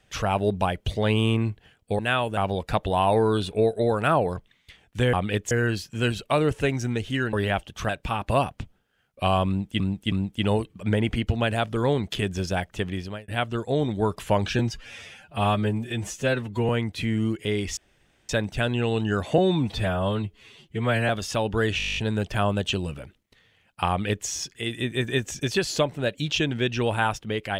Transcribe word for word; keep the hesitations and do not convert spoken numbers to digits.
travel by plane, or now travel a couple hours or, or an hour. There, um, it's, there's there's other things in the here where you have to try to pop up. Um, you, you, you know, many people might have their own kids as activities. They might have their own work functions. Um, and instead of going to a centennial in your hometown, you might have a celebration in the town that you live in. Um, it's it, it, it's it's just something that each individual has to make. I